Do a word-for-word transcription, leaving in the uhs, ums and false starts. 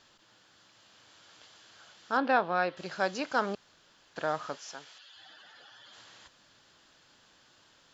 А давай, приходи ко мне трахаться.